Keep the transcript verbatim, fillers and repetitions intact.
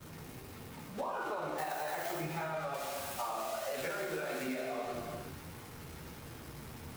One of them actually have uh, a very good idea of